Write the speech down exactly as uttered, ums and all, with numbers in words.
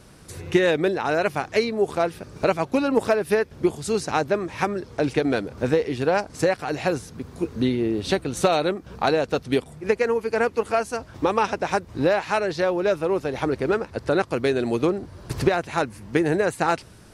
كامل على رفع أي مخالفة، رفع كل المخالفات بخصوص عدم حمل الكمامة. هذا إجراء سيقع الحرص بشكل صارم على تطبيقه. إذا كان هو في كرهبته الخاصة ما ما حتى حد لا حرج ولا ضرورة لحمل الكمامة. التنقل بين المدن بطبيعة الحال بين هنا ساعات